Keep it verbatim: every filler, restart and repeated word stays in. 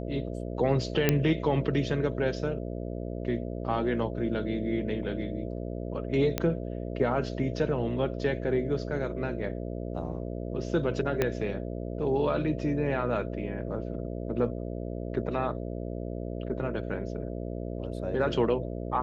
एक constantly competition का pressure कि आगे नौकरी लगेगी नहीं लगेगी, और एक कि आज टीचर होमवर्क चेक करेगी उसका करना क्या है, हाँ उससे बचना कैसे है। तो वो वाली चीजें याद आती हैं बस, मतलब कितना कितना डिफरेंस है। और सारी मेरा चीज छोड़ो,